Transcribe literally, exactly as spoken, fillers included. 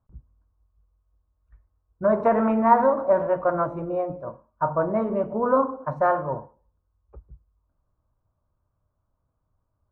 No he terminado el reconocimiento. A ponerme culo a salvo.